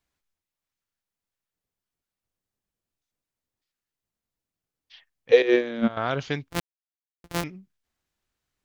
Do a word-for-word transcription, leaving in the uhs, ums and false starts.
إيه عارف انت.